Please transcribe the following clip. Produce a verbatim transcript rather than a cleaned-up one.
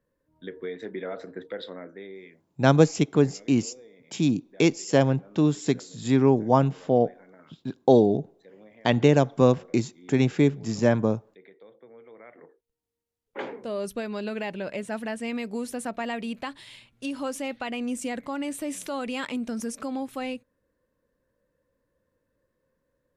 le puede servir a bastantes personas de, Number sequence de is de, T eight seven two six zero one four zero and date of birth is twenty-fifth December. De que todos podemos lograrlo. Todos podemos lograrlo. Esa frase me gusta, esa palabrita. Y José, para iniciar con esta historia, entonces, ¿cómo fue